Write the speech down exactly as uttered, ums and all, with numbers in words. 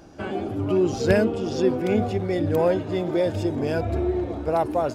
duzentos e vinte milhões de investimento para fazer